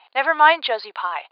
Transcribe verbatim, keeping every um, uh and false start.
Never mind Josie Pye.